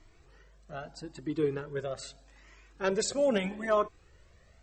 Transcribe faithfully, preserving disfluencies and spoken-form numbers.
uh, to, to be doing that with us. And this morning we are